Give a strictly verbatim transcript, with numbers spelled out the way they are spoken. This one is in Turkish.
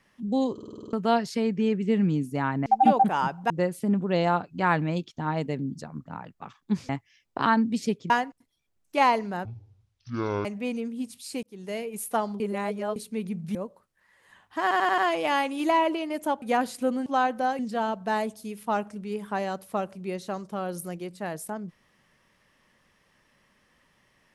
Bu da şey diyebilir miyiz yani? Yok abi ben, De seni buraya gelmeye ikna edemeyeceğim galiba. Ben bir şekilde ben gelmem. Yani benim hiçbir şekilde İstanbul'a yerleşme gibi bir yok. Ha yani ilerleyen etap yaşlanınca belki farklı bir hayat, farklı bir yaşam tarzına geçersem